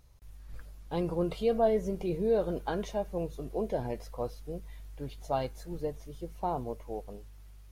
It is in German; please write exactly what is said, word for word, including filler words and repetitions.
Ein Grund hierbei sind die höheren Anschaffungs- und Unterhaltskosten durch zwei zusätzliche Fahrmotoren.